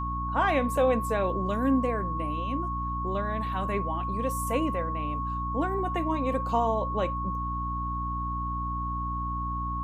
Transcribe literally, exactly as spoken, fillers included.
Hi, I'm so-and-so. Learn their name. Learn how they want you to say their name. Learn what they want you to call, like,